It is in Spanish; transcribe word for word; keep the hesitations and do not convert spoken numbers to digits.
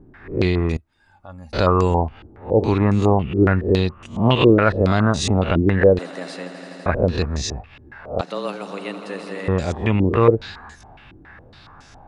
que han estado ocurriendo durante no toda la semana, sino también ya desde hace bastantes meses. A todos los oyentes de Acción Motor,